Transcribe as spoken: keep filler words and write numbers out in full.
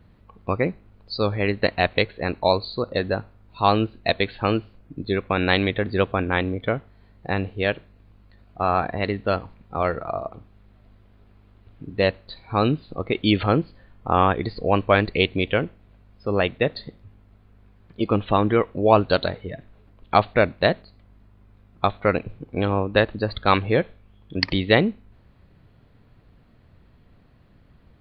Okay, so here is the apex, and also at the Hans apex Hans zero point nine meter, zero point nine meter, and here uh, here is the our uh, that Hans, okay, Eve Hans, uh, it is one point eight meter. So like that you can find your wall data here. After that, after you know that, just come here, design,